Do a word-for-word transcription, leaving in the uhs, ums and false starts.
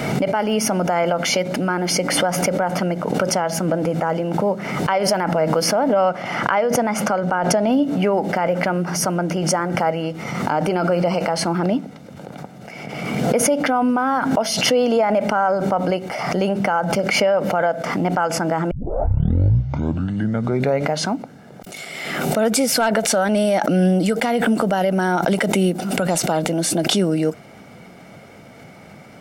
नेपाली समुदाय लक्षित मानसिक स्वास्थ्य प्राथमिक उपचार सम्बन्धी तालिमको आयोजना भएको छ र आयोजना स्थलबाट नै यो कार्यक्रम सम्बन्धी जानकारी दिन गइरहेका छौं हामी। यसै क्रममा अस्ट्रेलिया नेपाल पब्लिक लिङ्कका अध्यक्ष भरत नेपालसँग हामी लिन गइरहेका छौं। भरतजी स्वागत छ। अनि यो कार्यक्रमको बारेमा अलिकति प्रकाश पारिदिनुस् न, के हो यो?